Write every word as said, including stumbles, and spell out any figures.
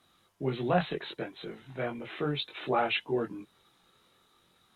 was less expensive than the first Flash Gordon.